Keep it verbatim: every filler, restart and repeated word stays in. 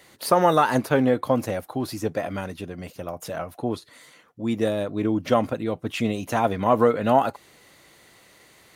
someone like Antonio Conte, of course, he's a better manager than Mikel Arteta. Of course, we'd uh, we'd all jump at the opportunity to have him. I wrote an article